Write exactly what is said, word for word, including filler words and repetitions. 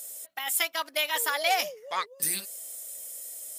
पैसे कब देगा साले?